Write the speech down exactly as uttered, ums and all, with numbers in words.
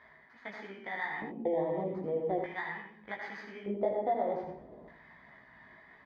facilitarà l'accessibilitat per a les